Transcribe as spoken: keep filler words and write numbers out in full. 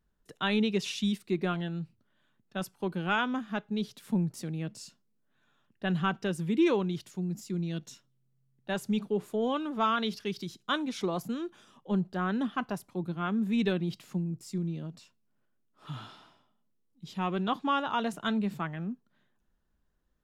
Einiges schiefgegangen. Das Programm hat nicht funktioniert. Dann hat das Video nicht funktioniert. Das Mikrofon war nicht richtig angeschlossen und dann hat das Programm wieder nicht funktioniert. Ich habe nochmal alles angefangen.